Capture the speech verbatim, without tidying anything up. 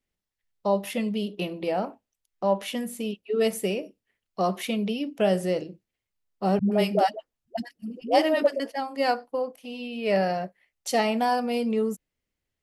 Option B India, option C USA, option D Brazil. और मैं एक बात बारे में बताना चाहूंगी आपको कि अ, चाइना में न्यूज